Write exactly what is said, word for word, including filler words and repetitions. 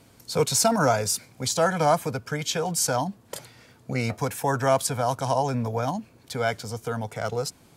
So to summarize, we started off with a pre-chilled cell. We put four drops of alcohol in the well to act as a thermal catalyst.